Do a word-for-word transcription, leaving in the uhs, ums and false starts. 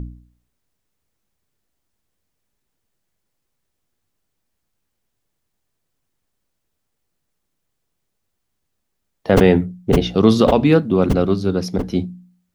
تمام ماشي، رز ابيض ولا رز بسمتي؟